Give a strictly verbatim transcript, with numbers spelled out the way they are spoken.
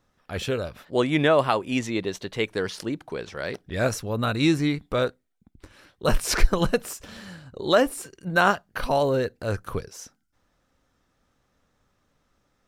I should have. Well, you know how easy it is to take their sleep quiz, right? Yes. Well, not easy, but let's let's let's not call it a quiz.